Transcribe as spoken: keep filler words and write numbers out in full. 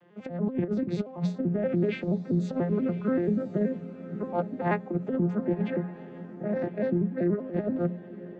It's exhausting that initial excitement of creating a thing, but back with them for magic, and they really have